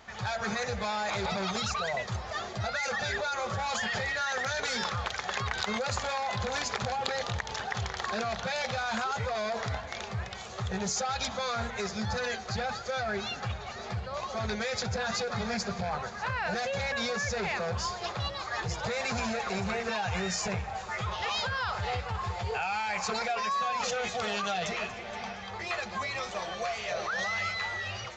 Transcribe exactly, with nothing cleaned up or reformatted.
apprehended by a police dog. How about a big round of applause for K nine Remy, the Westfield Police Department, and our bad guy Hot Dog. And the soggy bun is Lieutenant Jeff Ferry from the Manchester Township Police Department. And that candy is safe, folks. This candy he, he handed out is safe. Alright, so we got an exciting show for you tonight. Being a Guido's a way of life.